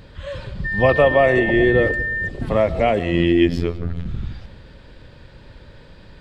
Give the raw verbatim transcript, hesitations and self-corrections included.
Bota a barrigueira pra cá, isso.